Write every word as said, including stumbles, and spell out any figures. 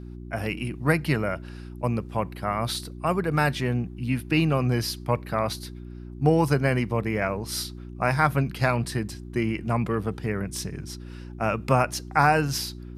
a regular on the podcast. I would imagine you've been on this podcast more than anybody else. I haven't counted the number of appearances, uh, but as